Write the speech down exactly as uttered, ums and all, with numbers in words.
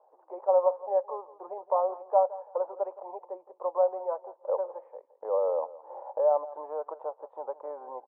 Cake, ale vlastně jako s druhým plánem říká, ale jsou tady knihy, které ty problémy nějakým způsobem řeší. Jo, jo, jo. Já myslím, že jako částečně taky vznik